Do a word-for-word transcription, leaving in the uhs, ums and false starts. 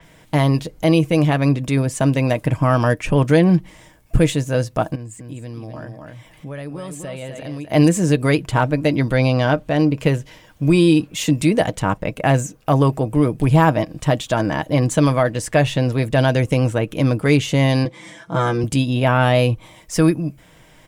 And anything having to do with something that could harm our children pushes those buttons even more. Even more. What I will, what I will say, say is, and, we, and this is a great topic that you're bringing up, Ben, because we should do that topic as a local group. We haven't touched on that. In some of our discussions, we've done other things like immigration, um, D E I. So we,